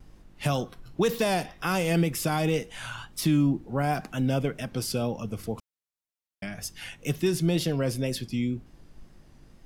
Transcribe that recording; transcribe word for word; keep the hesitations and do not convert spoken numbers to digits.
help. With that, I am excited to wrap another episode of the Fork Podcast. If this mission resonates with you,